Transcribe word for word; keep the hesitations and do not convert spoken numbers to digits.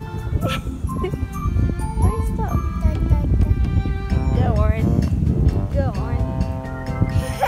Where's stop? Go on. Go on.